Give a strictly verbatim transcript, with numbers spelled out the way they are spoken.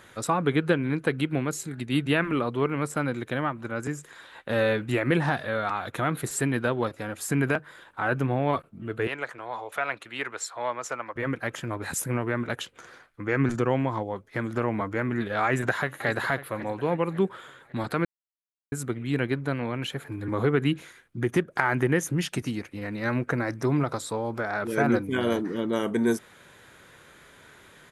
صعب جدا ان انت تجيب ممثل جديد يعمل الادوار اللي مثلا اللي كريم عبد العزيز آه، بيعملها، آه، ع- كمان في السن دوت يعني في السن ده. على قد ما هو مبين لك ان هو هو فعلا كبير، بس هو مثلا لما بيعمل اكشن هو بيحسسك ان هو بيعمل اكشن. لما بيعمل دراما هو بيعمل دراما، بيعمل عايز يضحكك هيضحكك. فالموضوع برضو معتمد نسبة كبيرة جدا. وانا شايف ان الموهبة دي بتبقى عند ناس مش كتير، يعني انا ممكن اعدهم لك على الصوابع يعني فعلا. فعلا انا بالنسبه